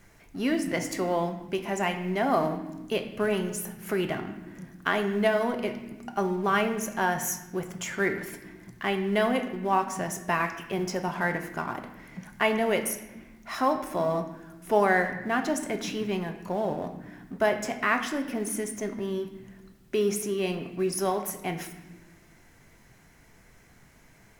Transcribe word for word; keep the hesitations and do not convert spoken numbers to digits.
use this tool because I know it brings freedom. I know it aligns us with truth. I know it walks us back into the heart of God. I know it's helpful for not just achieving a goal, but to actually consistently be seeing results and